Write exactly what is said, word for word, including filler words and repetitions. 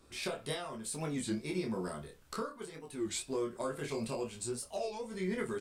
shut down if someone used an idiom around it. Kirk was able to explode artificial intelligences all over the universe.